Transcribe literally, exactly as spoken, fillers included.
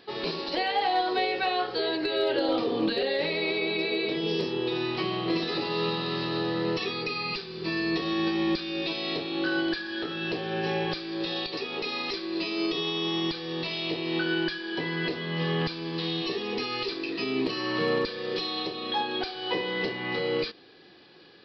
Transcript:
Tell me about the good old days.